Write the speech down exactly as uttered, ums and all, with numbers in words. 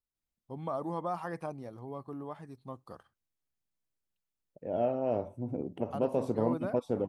هم قروها بقى حاجة تانية، اللي هو كل واحد يتنكر. اه عارف اتلخبطه الجو ده. سبعمية حسنه.